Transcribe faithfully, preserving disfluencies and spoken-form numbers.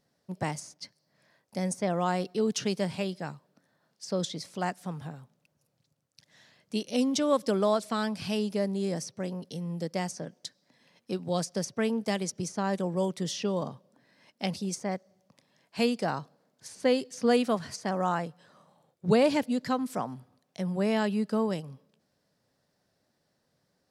best. Then Sarai ill-treated Hagar, so she fled from her. The angel of the Lord found Hagar near a spring in the desert. It was the spring that is beside the road to Shur. And he said, Hagar, slave of Sarai, where have you come from, and where are you going?